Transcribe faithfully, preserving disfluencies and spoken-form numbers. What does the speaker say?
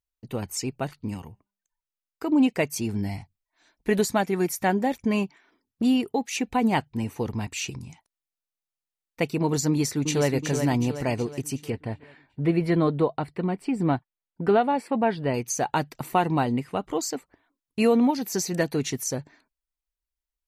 ситуации партнеру. Коммуникативная. Предусматривает стандартные и общепонятные формы общения. Таким образом, если у человека если знание человек, правил человек, этикета человек. доведено до автоматизма, голова освобождается от формальных вопросов, и он может сосредоточиться